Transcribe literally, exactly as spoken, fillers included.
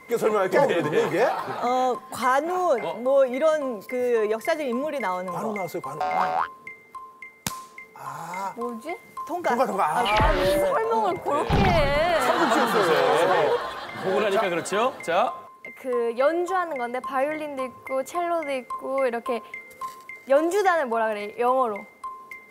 쉽게 설명할게요. 네, 이게? 어, 관우 어? 뭐 이런 그 역사적 인물이 나오는 관우 거. 관우 나왔어요, 관우. 아. 뭐지? 통과. 통과, 통과. 아, 아, 예. 설명을 그렇게 해. 삼국지였어요. 보고 나니까 그렇죠? 자. 그 연주하는 건데 바이올린도 있고 첼로도 있고 이렇게 연주단을 뭐라 그래? 영어로.